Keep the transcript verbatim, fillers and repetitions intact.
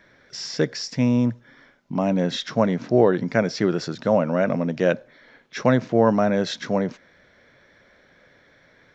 sixteen minus twenty-four. You can kind of see where this is going, right? I'm going to get twenty-four minus twenty.